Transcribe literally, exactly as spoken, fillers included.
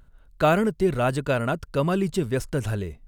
कारण ते राजकारणात कमालीचे व्यस्त झाले.